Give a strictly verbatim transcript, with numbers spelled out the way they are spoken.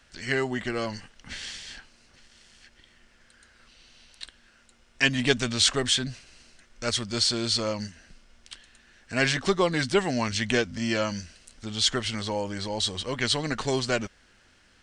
here we could um and you get the description. That's what this is. Um, and as you click on these different ones, you get the um, the description is all of these also. Okay, so I'm going to close that.